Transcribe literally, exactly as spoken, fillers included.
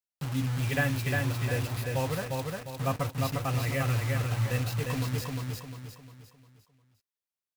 d'immigrants grans i de pobres, va participar en la guerra de independència com a